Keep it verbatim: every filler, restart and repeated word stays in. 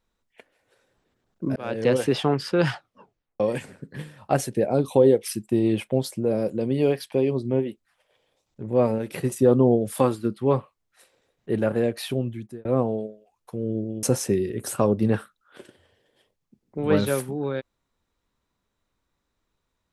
Bah, tu Heu, es ouais. assez chanceux. Ah ouais. Ah, c'était incroyable, c'était, je pense, la la meilleure expérience de ma vie. Voir Cristiano en face de toi et la réaction du terrain en quand ça, c'est extraordinaire. Ouais, Bref. j'avoue, ouais.